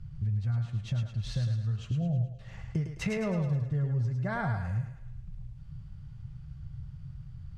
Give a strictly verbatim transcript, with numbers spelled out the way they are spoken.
In Joshua chapter seven, verse one, it tells that there was a guy